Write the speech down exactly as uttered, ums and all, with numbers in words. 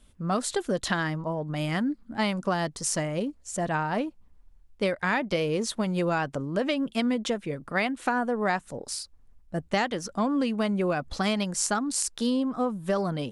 "Most of the time, old man, I am glad to say," said I. "There are days when you are the living image of your grandfather Raffles, but that is only when you are planning some scheme of villainy.